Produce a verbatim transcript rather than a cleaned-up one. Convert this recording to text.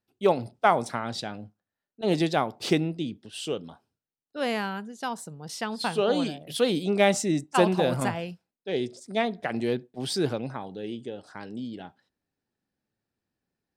用倒插香，那个就叫天地不顺嘛。对啊，这叫什么相反过来？所以所以应该是真的哈，对，应该感觉不是很好的一个含义啦。